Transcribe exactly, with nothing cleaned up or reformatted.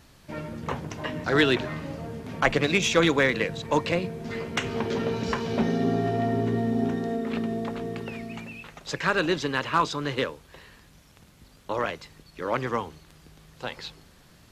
I really do. I can at least show you where he lives, okay? Sakata lives in that house on the hill. All right, you're on your own. Thanks.